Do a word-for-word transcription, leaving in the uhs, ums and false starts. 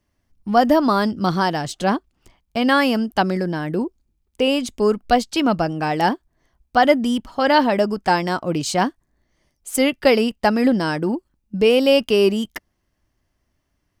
ವಧಮಾನ್ ಮಹಾರಾಷ್ಟ್ರ, ಎನಾಯಂ ತಮಿಳುನಾಡು, ತೇಜ್ ಪುರ್ ಪಶ್ಚಿಮ ಬಂಗಾಳ, ಪರದೀಪ್ ಹೊರ ಹಡಗುತಾಣ ಒಡಿಶಾ, ಸಿರ್ಕಝೈ ತಮಿಳುನಾಡು, ಬೇಲೇಕೇರಿ